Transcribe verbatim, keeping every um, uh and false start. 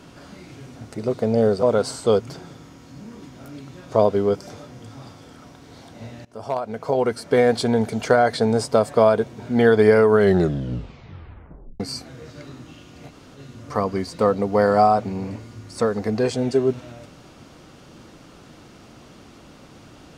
If you look in there, there's a lot of soot. Probably with the hot and the cold expansion and contraction, this stuff got near the O-ring and it's probably starting to wear out. In certain conditions it would